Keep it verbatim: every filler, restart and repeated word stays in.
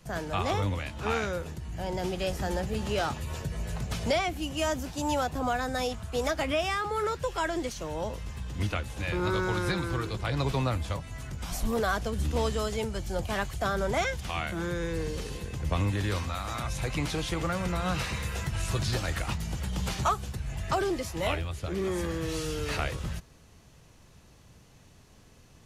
さんのね、ごめんごめん、はい、なみれいさんのフィギュアね、フィギュア好きにはたまらない一品。なんかレアものとかあるんでしょみたいですね。なんかこれ全部取れると大変なことになるんでしょ。あ、そうな。あと登場人物のキャラクターのね、はい、うん、エヴァンゲリオンな、最近調子よくないもんな。そっちじゃないか。あ、あるんですね。ありますあります。はい。